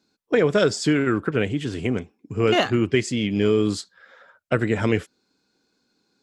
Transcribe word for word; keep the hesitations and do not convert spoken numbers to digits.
Well, yeah, without a suit or kryptonite, he's just a human who has, yeah. who basically knows, I forget how many